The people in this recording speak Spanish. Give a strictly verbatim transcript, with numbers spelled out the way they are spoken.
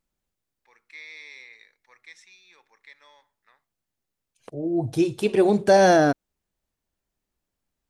¿Por qué, por qué sí o por qué no, ¿no? Uh, qué, qué pregunta